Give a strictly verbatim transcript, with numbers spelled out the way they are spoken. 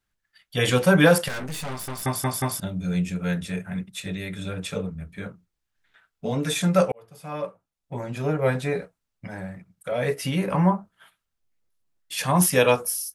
Ya Jota biraz kendi şansına bir oyuncu bence. Hani içeriye güzel çalım yapıyor. Onun dışında orta saha oyuncuları bence e, gayet iyi ama şans yarat